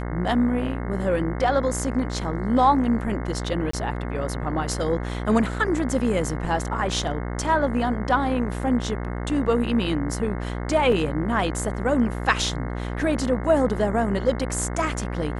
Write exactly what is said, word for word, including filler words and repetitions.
Memory, with her indelible signet, shall long imprint this generous act of yours upon my soul, and when hundreds of years have passed, I shall tell of the undying friendship of two bohemians who, day and night, set their own fashion, created a world of their own, and lived ecstatically